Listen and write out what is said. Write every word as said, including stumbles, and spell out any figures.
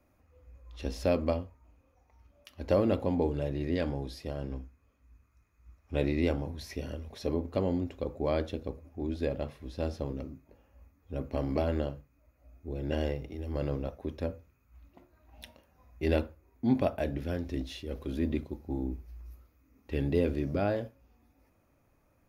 Cha saba, ataona kwamba unalilia mahusiano. Unalilia mahusiano kwa sababu kama mtu kakuacha, kakupuuza, alafu sasa una unapambana uwe naye, ina maana unakuta inampa advantage ya kuzidi kukutendea vibaya